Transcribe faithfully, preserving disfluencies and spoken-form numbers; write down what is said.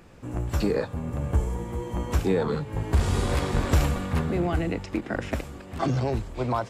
Yeah. Yeah, man. We wanted it to be perfect. I'm home with my